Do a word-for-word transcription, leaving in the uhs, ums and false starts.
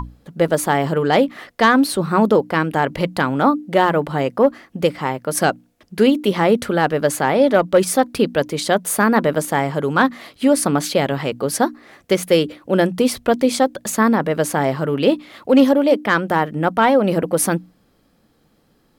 व्यवसायहरूलाई काम सुहाउँदो कामदार भेट्टाउन गाह्रो भएको देखाएको छ। दुई तिहाई ठूला व्यवसाय र बैसठी प्रतिशत साना व्यवसायहरूमा यो समस्या रहेको छ। त्यस्तै उन्तिस प्रतिशत साना व्यवसायहरूले उनीहरूले कामदार नपाए उनीहरूको